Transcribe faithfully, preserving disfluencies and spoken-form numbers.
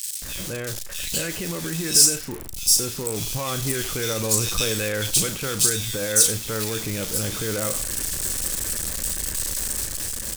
there. Then I came over here to this this little pond here, cleared out all the clay there, went to our bridge there, and started working up, and I cleared out